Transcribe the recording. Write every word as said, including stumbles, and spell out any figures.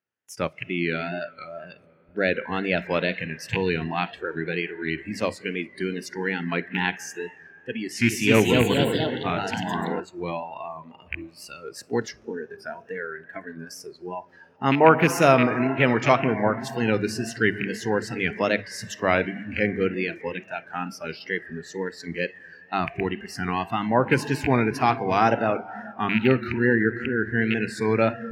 stuff to be uh, uh, read on The Athletic, and it's totally unlocked for everybody to read. He's also going to be doing a story on Mike Max, the W C C O uh, tomorrow as well, um, who's a sports reporter that's out there and covering this as well. Um, Marcus, um, and again, we're talking with Marcus Foligno. This is Straight from the Source on The Athletic. To subscribe, you can go to theathletic.com slash straight from the source and get uh, forty percent off. Um, Marcus, just wanted to talk a lot about um, your career, your career here in Minnesota.